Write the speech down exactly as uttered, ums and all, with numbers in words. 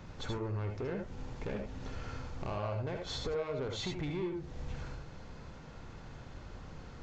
total right there. Okay. Uh, next uh, is our C P U.